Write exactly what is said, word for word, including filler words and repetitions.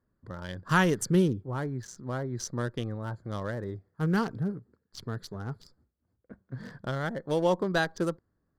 Brian. Hi, it's me. Why are you Why are you smirking and laughing already? I'm not. No, smirks, laughs. All right. Well, welcome back to the